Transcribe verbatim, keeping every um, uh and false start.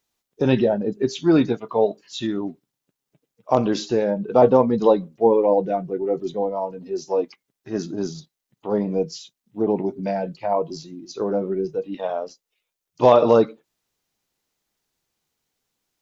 And again, it, it's really difficult to understand, and I don't mean to like boil it all down to like whatever's going on in his like his his brain that's riddled with mad cow disease or whatever it is that he has. But like